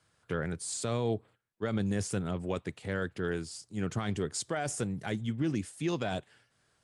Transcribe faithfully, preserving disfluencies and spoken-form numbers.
and it's so reminiscent of what the character is, you know, trying to express. And I, you really feel that.